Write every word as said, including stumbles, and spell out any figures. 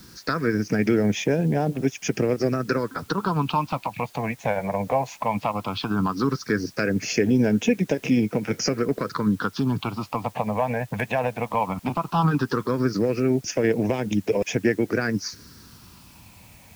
ustawy znajdują się, miałaby być przeprowadzona droga. Droga łącząca po prostu ulicę Mrągowską, całe to osiedle mazurskie ze Starym Kisielinem, czyli taki kompleksowy układ komunikacyjny, który został zaplanowany w Wydziale Drogowym. Departament Drogowy złożył swoje uwagi do przebiegu granic